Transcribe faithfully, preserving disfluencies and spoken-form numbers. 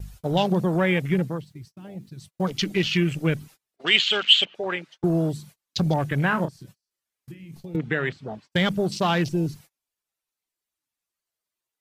along with an array of university scientists, point to issues with research supporting tools to mark analysis. They include very small sample sizes,